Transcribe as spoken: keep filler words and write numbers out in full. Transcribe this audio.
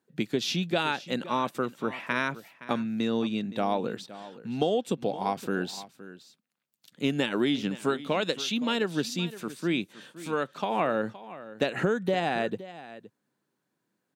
because she got she an got offer an for offer half, for half a million, million dollars. dollars. Multiple, Multiple offers. offers. In that region, in that for a car region, that she might have received for free, for, free, for a car, for a car that her dad, her dad